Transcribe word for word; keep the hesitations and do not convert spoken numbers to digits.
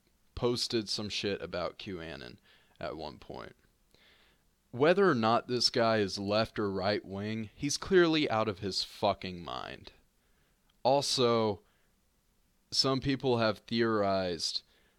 posted some shit about QAnon at one point. Whether or not this guy is left or right wing, he's clearly out of his fucking mind. Also, some people have theorized